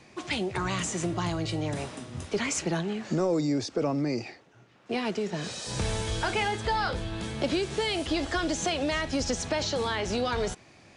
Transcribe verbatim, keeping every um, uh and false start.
We're paying our asses in bioengineering. Did I spit on you? No, you spit on me. Yeah, I do that. Okay, let's go. If you think you've come to Saint Matthew's to specialize, you are mistaken.